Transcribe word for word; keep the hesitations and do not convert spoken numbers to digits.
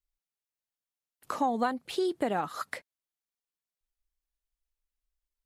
Cólan píperach.